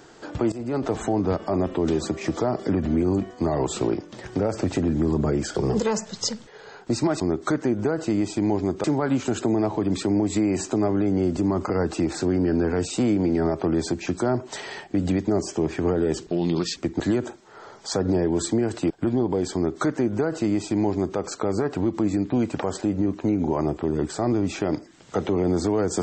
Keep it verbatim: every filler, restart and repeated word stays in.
Президента фонда Анатолия Собчака Людмилы Нарусовой. Здравствуйте, Людмила Борисовна. Здравствуйте. Весьма к этой дате, если можно, символично, что мы находимся в музее становления демократии в современной России имени Анатолия Собчака. Ведь девятнадцатого февраля исполнилось пятнадцать лет со дня его смерти. Людмила Борисовна, к этой дате, если можно так сказать, вы презентуете последнюю книгу Анатолия Александровича, которая называется